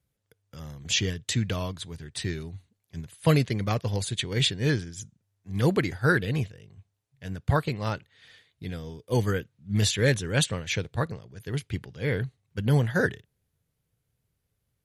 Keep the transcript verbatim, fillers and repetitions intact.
um, she had two dogs with her too. And the funny thing about the whole situation is, is nobody heard anything. And the parking lot, you know, over at Mister Ed's, the restaurant I shared the parking lot with, there was people there, but no one heard it.